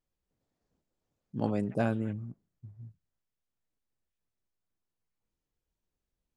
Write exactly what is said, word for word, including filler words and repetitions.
Momentáneo. Ujú.